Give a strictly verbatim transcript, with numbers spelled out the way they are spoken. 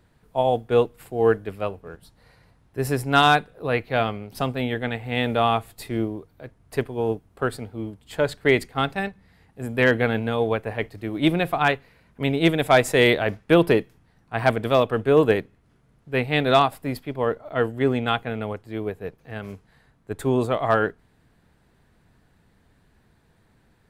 all built for developers. This is not like um, something you're going to hand off to a typical person who just creates content. They're going to know what the heck to do. Even if I, I mean, even if I say I built it, I have a developer build it, they hand it off, these people are, are really not going to know what to do with it. Um, the tools are, are